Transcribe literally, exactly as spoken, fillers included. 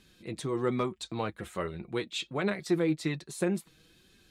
into a remote microphone, which when activated sends